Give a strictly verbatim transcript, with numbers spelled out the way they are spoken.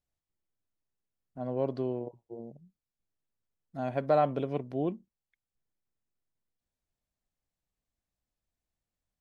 انا برضو انا بحب العب بليفربول.